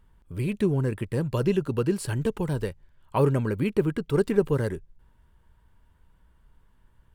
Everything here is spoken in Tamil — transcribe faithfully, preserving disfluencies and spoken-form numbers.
வீட்டு ஓனர்கிட்ட பதிலுக்கு பதில் சண்ட போடாத, அவரு நம்மள வீட்ட விட்டு துரத்திடப் போறாரு.